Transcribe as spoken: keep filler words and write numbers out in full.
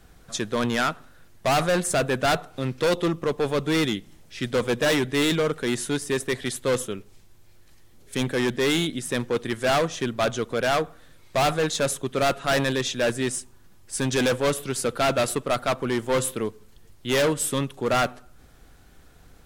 Macedonia, Pavel s-a dedat în totul propovăduirii și dovedea iudeilor că Iisus este Hristosul. Fiindcă iudeii îi se împotriveau și îl bagiocoreau, Pavel și-a scuturat hainele și le-a zis: sângele vostru să cadă asupra capului vostru, eu sunt curat.